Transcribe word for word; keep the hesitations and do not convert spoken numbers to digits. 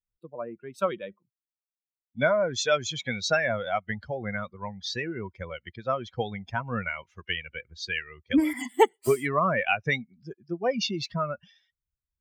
Double A agree. Sorry, Dave. No, I was, I was just going to say I, I've been calling out the wrong serial killer because I was calling Cameron out for being a bit of a serial killer. But you're right. I think the, the way she's kind of...